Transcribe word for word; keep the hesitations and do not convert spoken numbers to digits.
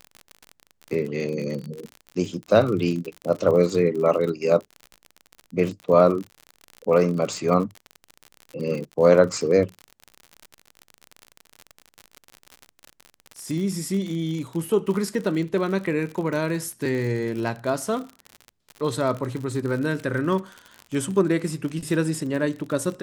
eh, digital y a través de la realidad virtual o la inmersión eh, poder acceder. Sí, sí, sí. Y justo, ¿tú crees que también te van a querer cobrar este la casa? O sea, por ejemplo, si te venden el terreno, yo supondría que si tú quisieras diseñar ahí tu casa,